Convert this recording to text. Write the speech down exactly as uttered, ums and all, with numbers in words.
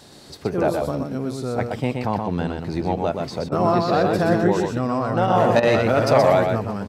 Let's put it, it that was way. Fun. It was, uh, I can't compliment him because he won't let me. So I no, I, I, I appreciate it. No, no, I no, hey, that's all right.